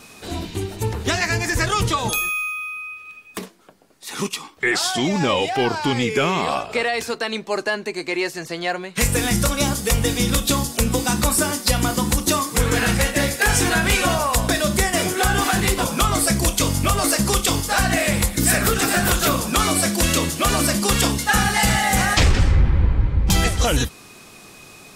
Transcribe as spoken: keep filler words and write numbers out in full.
¡Ya dejan ese serrucho! ¡Serrucho! Es ay, una ay, oportunidad. Ay. ¿Qué era eso tan importante que querías enseñarme? Esta es la historia de un debilucho, un poca cosa llamado Cucho. Muy buena gente, casi un amigo, pero tiene un loro maldito. No los escucho, no los escucho. ¡Dale! ¡Serrucho, serrucho! No los escucho, no los escucho. ¡Dale! Al